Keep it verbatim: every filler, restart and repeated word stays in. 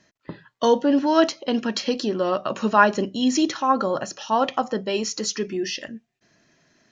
OpenWrt, in particular, provides an easy toggle as part of the base distribution.